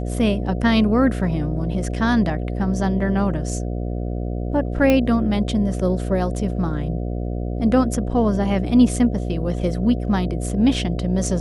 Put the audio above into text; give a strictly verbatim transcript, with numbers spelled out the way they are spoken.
Say a kind word for him when his conduct comes under notice. But pray don't mention this little frailty of mine, and don't suppose I have any sympathy with his weak-minded submission to Missus